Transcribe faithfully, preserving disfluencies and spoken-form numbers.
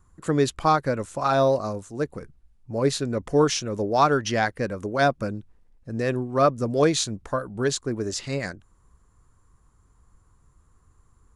from his pocket a phial of liquid, moistened a portion of the water jacket of the weapon, and then rubbed the moistened part briskly with his hand.